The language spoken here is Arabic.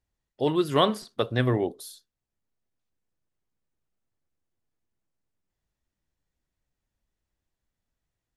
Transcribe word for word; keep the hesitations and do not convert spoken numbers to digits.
always runs but never walks.